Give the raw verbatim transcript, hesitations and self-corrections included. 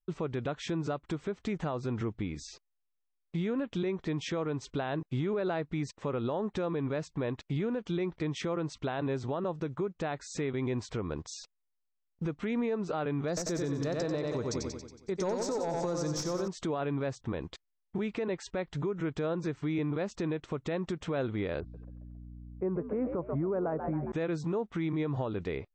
for deductions up to fifty thousand rupees. Unit-linked insurance plan, U L I Ps, for a long-term investment. Unit-linked insurance plan is one of the good tax-saving instruments. The premiums are invested in debt and equity. It also offers insurance to our investment. We can expect good returns if we invest in it for ten to twelve years. In the case of U L I Ps, there is no premium holiday.